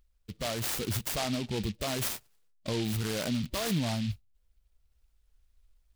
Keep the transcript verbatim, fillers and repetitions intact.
details, ze staan ook wel details over uh, en een timeline.